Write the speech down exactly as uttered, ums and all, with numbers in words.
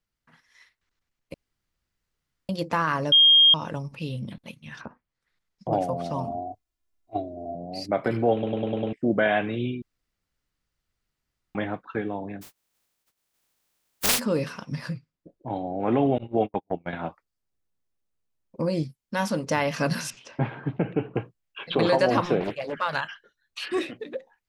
เล่นกีตาร์แล้วก็ร้องเพลงอะไรอย่างเงี้ยค่ะอ๋อบทโฟกซองอ๋อแบบเป็นวงฟูลแบนด์นี่ไหมครับเคยลองยังไม่เคยค่ะไม่เคยอ๋อมาร่วมวงวงกับผมไหมครับ อุ้ยน่าสนใจค่ะน่าสนใจ ชวนเข้าวไม่รู้จะงเฉย ทำเสียงหรือเปล่านะ